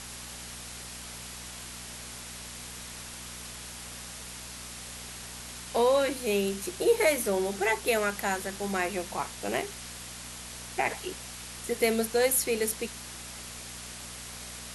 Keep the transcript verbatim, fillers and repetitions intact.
Ô, gente, em resumo, para que uma casa com mais de um quarto, né? Pra quê? Se temos dois filhos pequenos.